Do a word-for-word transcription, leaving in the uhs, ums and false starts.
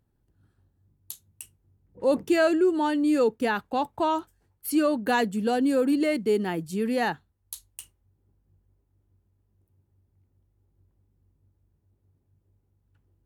Òkè Olúmọ ni òkè àkọ́kọ́ tí ó ga jùlọ ní orílẹ̀-èdè Nàìjíríà.